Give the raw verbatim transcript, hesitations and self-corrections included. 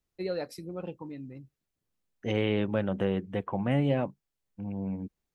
medio de acción que me recomienden. Eh, bueno, de, de comedia, mm,